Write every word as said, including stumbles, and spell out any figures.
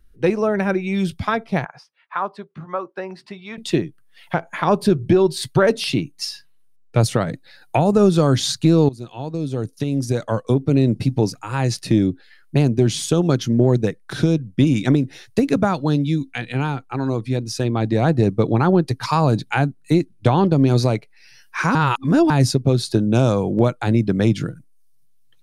They learn how to use podcasts, how to promote things to YouTube, how, how to build spreadsheets. That's right. All those are skills, and all those are things that are opening people's eyes to, man, there's so much more that could be. I mean, think about when you, and I, I don't know if you had the same idea I did, but when I went to college, I, it dawned on me, I was like, how am I supposed to know what I need to major in?